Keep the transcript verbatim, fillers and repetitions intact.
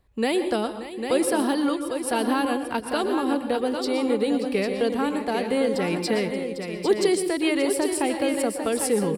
नहि तँ ओहिसँ हल्लुक, साधारण आ कम महग डबल चेन रिंगकेँ प्रधानता देल जाइत छै, उच्च स्तरीय रेसक साइकिल सभ पर सेहो।